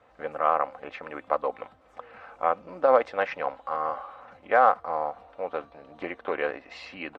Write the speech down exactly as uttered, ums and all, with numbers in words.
Винраром или чем-нибудь подобным. А, ну, давайте начнем. А, я, а, вот эта директория сид